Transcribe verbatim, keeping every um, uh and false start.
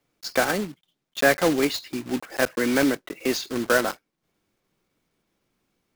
sky, Jagger wished he would have remembered his umbrella.